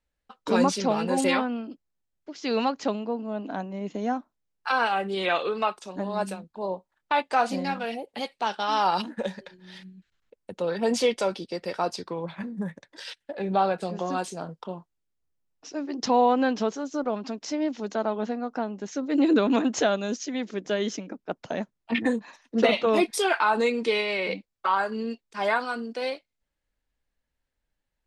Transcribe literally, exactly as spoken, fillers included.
음악 관심 많으세요? 전공은, 혹시 음악 전공은 아니세요? 아, 아니에요. 음악 전공하지 아니, 않고 할까 네. 생각을 했, 했다가 음, 또 현실적이게 돼가지고 음악을 그 수, 전공하진 않고. 수빈, 저는 저 스스로 엄청 취미 부자라고 생각하는데 수빈이 너무만치 않은 취미 부자이신 것 같아요. 근데 저도, 할 줄 아는 게 네. 많, 다양한데